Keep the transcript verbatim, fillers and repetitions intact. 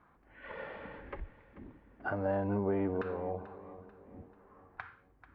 And then we will